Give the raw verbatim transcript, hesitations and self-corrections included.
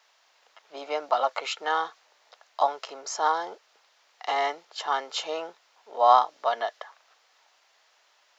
Vivian Balakrishna, Ong Kim Sang, and Chan Cheng Wah Bernard.